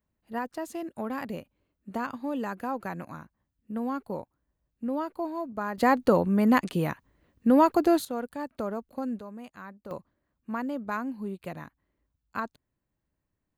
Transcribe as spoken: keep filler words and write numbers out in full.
ᱨᱟᱪᱟᱥᱮᱱ ᱚᱲᱟᱜ ᱨᱮ ᱫᱟᱜ ᱦᱚᱸ ᱞᱟᱜᱟᱣ ᱜᱟᱱᱚᱜᱼᱟ ᱱᱚᱣᱟ ᱠᱚ ᱱᱚᱣᱟ ᱠᱚᱦᱚᱸ ᱵᱟᱡᱟᱨ ᱫᱚ ᱢᱮᱱᱟᱜ ᱜᱮᱭᱟ ᱱᱚᱣᱟ ᱠᱚᱫᱚ ᱥᱚᱨᱠᱟᱨ ᱛᱚᱨᱚᱯᱷ ᱠᱷᱚᱱ ᱫᱚᱢᱮ ᱟᱸᱴ ᱫᱚ ᱢᱟᱱᱮ ᱵᱟᱝ ᱦᱩᱭ ᱠᱟᱱᱟ ᱾